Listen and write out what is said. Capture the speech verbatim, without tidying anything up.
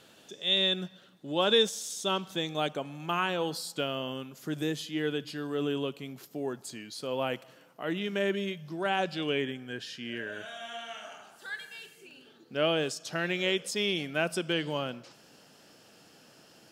And what is something like a milestone for this year that you're really looking forward to? So, like, are you maybe graduating this year? Turning eighteen. No, it's turning eighteen. That's a big one.